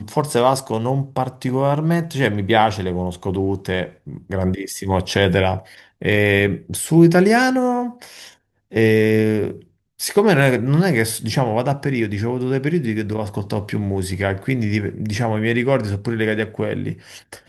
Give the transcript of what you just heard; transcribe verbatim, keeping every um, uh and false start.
Forse Vasco non particolarmente, cioè mi piace, le conosco tutte, grandissimo, eccetera. E su italiano, eh, siccome non è, non è che diciamo vado a periodi, c'ho avuto dei periodi che dove ascoltavo più musica, e quindi di- diciamo i miei ricordi sono pure legati a quelli.